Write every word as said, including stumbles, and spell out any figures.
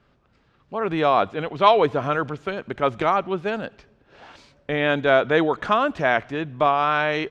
What are the odds? And it was always one hundred percent because God was in it. And uh, they were contacted by